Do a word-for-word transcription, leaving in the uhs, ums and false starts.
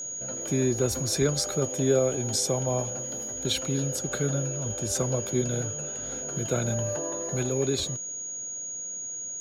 die, das Museumsquartier im Sommer bespielen zu können und die Sommerbühne mit einem melodischen